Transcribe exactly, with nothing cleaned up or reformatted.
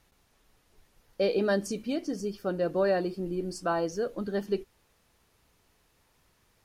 Er emanzipierte sich von der bäuerlichen Lebensweise und reflektierte